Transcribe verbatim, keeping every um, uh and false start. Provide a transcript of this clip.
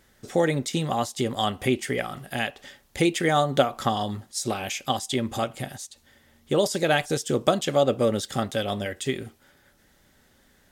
supporting Team Ostium on Patreon at patreon.com slash Ostium Podcast. You'll also get access to a bunch of other bonus content on there too.